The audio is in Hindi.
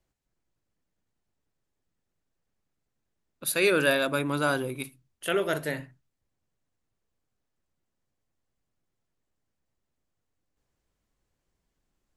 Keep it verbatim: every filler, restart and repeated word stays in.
सही हो जाएगा भाई, मजा आ जाएगी। चलो करते हैं।